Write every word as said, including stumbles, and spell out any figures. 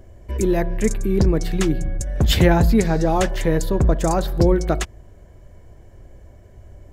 electric eel मछली छियासी हज़ार छः सौ पचास वोल्ट तक